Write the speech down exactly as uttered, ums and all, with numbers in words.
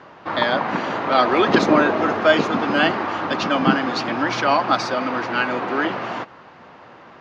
Have. But I really just wanted to put a face with the name, let you know my name is Henry Shaw. My cell number is nine oh three,